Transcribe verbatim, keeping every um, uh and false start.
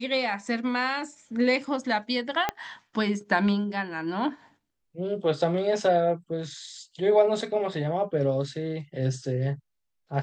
quiere hacer más lejos la piedra, pues también gana, ¿no? Mm, pues también esa, pues yo igual no sé cómo se llama, pero sí, este,